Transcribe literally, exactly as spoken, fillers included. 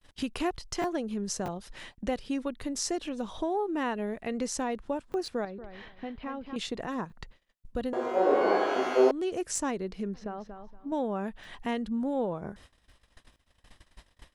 He kept telling himself that he would consider the whole matter and decide what was right and how he should act, but it only excited himself more and more.